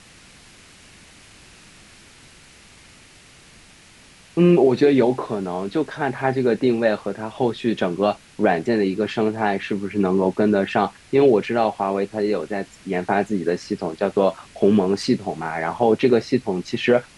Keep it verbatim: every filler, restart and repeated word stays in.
嗯，我觉得有可能，就看它这个定位和它后续整个软件的一个生态是不是能够跟得上。因为我知道华为它也有在研发自己的系统，叫做鸿蒙系统嘛。然后这个系统其实